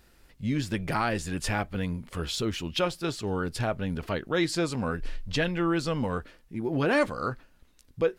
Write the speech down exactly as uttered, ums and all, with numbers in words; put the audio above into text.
use the guise that it's happening for social justice or it's happening to fight racism or genderism or whatever. But